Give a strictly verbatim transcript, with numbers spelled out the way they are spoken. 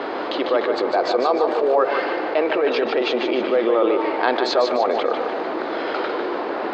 keep records of that. So number four, encourage your patient to eat regularly and to self-monitor.